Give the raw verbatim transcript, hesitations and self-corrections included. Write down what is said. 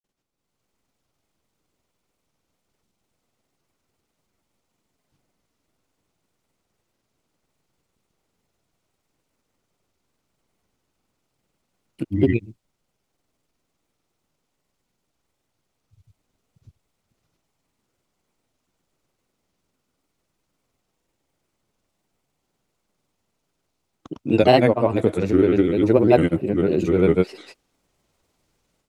Oui. D'accord, d'accord, je je je vois bien, je je